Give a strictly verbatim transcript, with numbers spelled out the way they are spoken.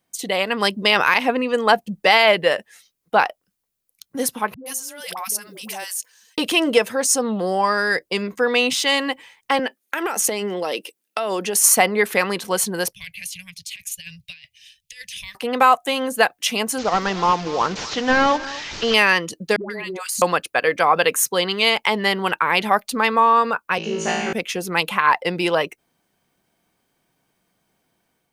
today. And I'm like, ma'am, I haven't even left bed. But this podcast is really awesome because it can give her some more information. And I'm not saying like, oh, just send your family to listen to this podcast. You don't have to text them, but they're talking about things that chances are my mom wants to know, and they're going to do a so much better job at explaining it. And then when I talk to my mom, I can send her pictures of my cat and be like,